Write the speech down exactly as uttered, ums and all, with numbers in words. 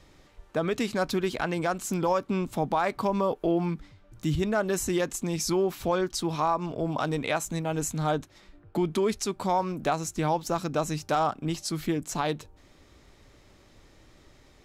damit ich natürlich an den ganzen Leuten vorbeikomme, um die Hindernisse jetzt nicht so voll zu haben, um an den ersten Hindernissen halt gut durchzukommen. Das ist die Hauptsache, dass ich da nicht zu viel Zeit